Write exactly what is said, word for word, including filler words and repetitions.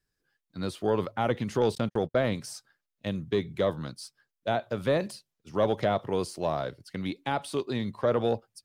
in this world of out-of-control central banks and big governments. That event is Rebel Capitalists Live. It's going to be absolutely incredible. It's